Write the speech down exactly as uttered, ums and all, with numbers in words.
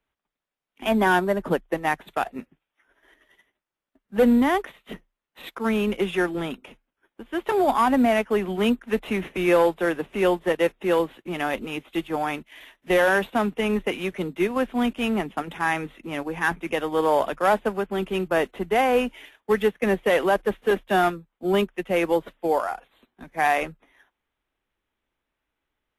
And now I'm going to click the Next button. The next screen is your link. The system will automatically link the two fields, or the fields that it feels, you know, it needs to join. There are some things that you can do with linking, and sometimes, you know, we have to get a little aggressive with linking, but today we're just going to say let the system link the tables for us, okay?